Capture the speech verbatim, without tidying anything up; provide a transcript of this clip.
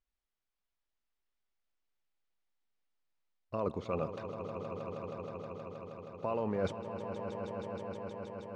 Alkusanat. Palomies.